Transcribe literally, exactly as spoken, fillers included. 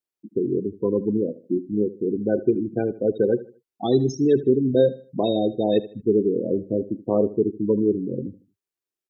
koyuyorum. Sonra bunu yapıyorum, bunu yapıyorum derken internette açarak aynısını yapıyorum ve bayağı gayet güzel oluyor. Yani internet tarifleri kullanıyorum yani.